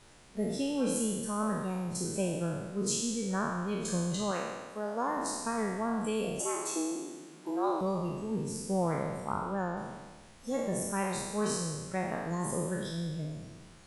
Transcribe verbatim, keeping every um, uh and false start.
The king received Tom again into favor, which he did not live to enjoy, for a large fire one day attacked him, and although he fully explored and fought well, yet the spider's poisonous breath at last overcame him.